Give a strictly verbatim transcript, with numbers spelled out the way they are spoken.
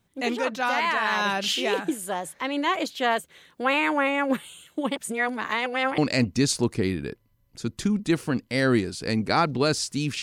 Good and job, good job, Dad. Dad. Jesus. Yeah. I mean, that is just wham, wham, wham, wham, wham. And dislocated it. So two different areas. And God bless Steve